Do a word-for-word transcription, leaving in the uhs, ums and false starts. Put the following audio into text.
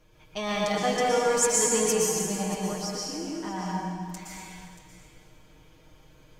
And I'd like to go over some of the things we'll be doing in the course with you. Um,